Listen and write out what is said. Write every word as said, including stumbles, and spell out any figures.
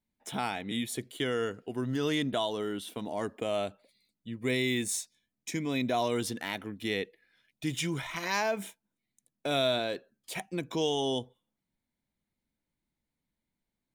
time. You secure over a million dollars from ARPA. You raise two million dollars in aggregate. Did you have a technical